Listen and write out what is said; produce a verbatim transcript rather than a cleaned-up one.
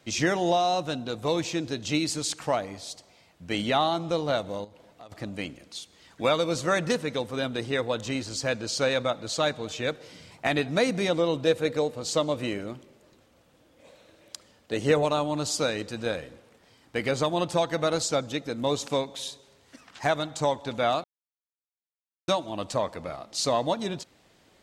Is your love and devotion to Jesus Christ beyond the level of convenience? Well, it was very difficult for them to hear what Jesus had to say about discipleship, and it may be a little difficult for some of you to hear what I want to say today, because I want to talk about a subject that most folks haven't talked about, don't want to talk about. So I want you to